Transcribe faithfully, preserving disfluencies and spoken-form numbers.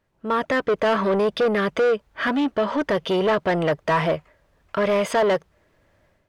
माता पिता होने के नाते हमें बहुत अकेलापन लगता है और ऐसा लग